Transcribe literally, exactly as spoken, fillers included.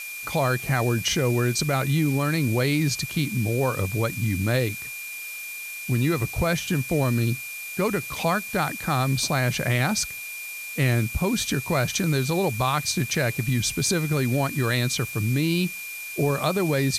Clark Howard Show, where it's about you learning ways to keep more of what you make. When you have a question for me, go to clark.com slash ask and post your question. There's a little box to check if you specifically want your answer from me or other ways